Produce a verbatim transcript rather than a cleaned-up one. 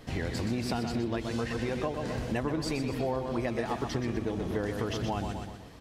Here, it's Nissan's new light commercial vehicle. Never been seen before. We had the opportunity to build the very first one.